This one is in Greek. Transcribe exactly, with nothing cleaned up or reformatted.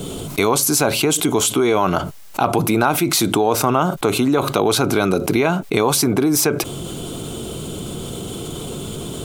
έως τις αρχές του εικοστού αιώνα, από την άφιξη του Όθωνα το χίλια οκτακόσια τριάντα τρία έως την τρίτη Σεπτεμβρίου.